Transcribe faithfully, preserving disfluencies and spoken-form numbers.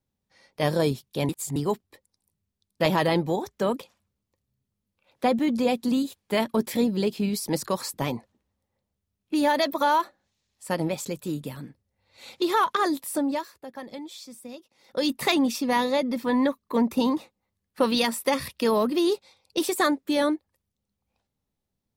Der røyken snig opp. De hadde en båt òg. De bodde i et lite og trivelig hus med skorstein. Vi har det bra, sa den vesle tigeren. Vi har alt som hjertet kan ønske seg, og vi trenger ikke være redde for noen ting, for vi er sterke òg, vi, ikke sant, Bjørn?